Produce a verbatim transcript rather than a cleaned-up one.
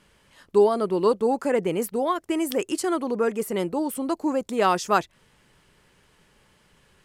Doğu Anadolu, Doğu Karadeniz, Doğu Akdeniz ile İç Anadolu bölgesinin doğusunda kuvvetli yağış var.